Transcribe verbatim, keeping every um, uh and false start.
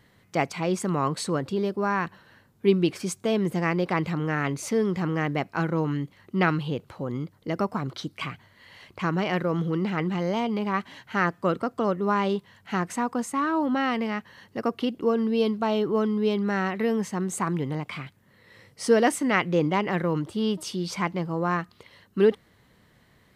จะใช้สมองส่วนที่เรียกว่า Limbic System นะคะในการทำงานซึ่งทำงานแบบอารมณ์นำเหตุผลแล้วก็ความคิดค่ะทำให้อารมณ์หุนหันพลันแล่นนะคะหากโกรธก็โกรธไวหากเศร้าก็เศร้ามากนะคะแล้วก็คิดวนเวียนไปวนเวียนมาเรื่องซ้ำๆอยู่นั่นแหละค่ะส่วนลักษณะเด่นด้านอารมณ์ที่ชี้ชัดนะคะว่ามนุษย์